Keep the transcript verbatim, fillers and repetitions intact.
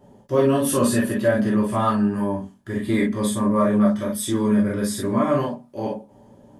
Poi non so se effettivamente lo fanno perché possono provare un'attrazione per l'essere umano o